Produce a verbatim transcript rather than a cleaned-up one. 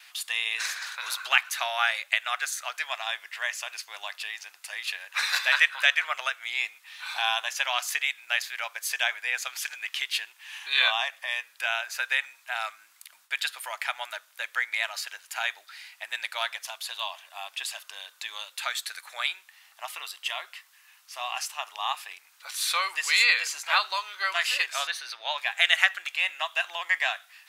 upstairs. It was black tie, and I just I didn't want to overdress. I just wear like jeans and a t-shirt. They didn't they didn't want to let me in. Uh, they said, "Oh, sit in." And they said, "Oh, but sit over there." So I'm sitting in the kitchen, yeah. right? And uh, so then. Um, But just before I come on, they, they bring me out, I sit at the table, and then the guy gets up and says, oh, uh, just have to do a toast to the Queen. And I thought it was a joke, so I started laughing. That's so this weird. Is, this is no, How long ago no was shit. this? Oh, this is a while ago. And it happened again not that long ago.